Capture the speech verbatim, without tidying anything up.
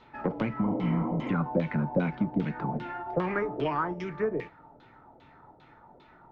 But Frank won't want the job back in the dock. You give it to him. Tell me why you did it.